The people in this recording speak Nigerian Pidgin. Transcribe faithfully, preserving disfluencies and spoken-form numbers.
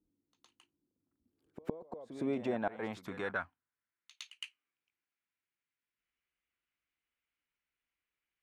Four cups wey join arrange together.